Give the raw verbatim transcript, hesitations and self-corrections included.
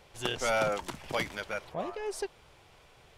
Uh, fighting at that. Why you guys?